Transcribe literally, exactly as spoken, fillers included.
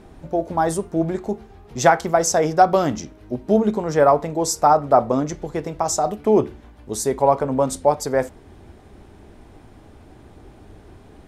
um pouco mais o público, já que vai sair da Band. O público, no geral, tem gostado da Band porque tem passado tudo. Você coloca no Band Esportes, você vê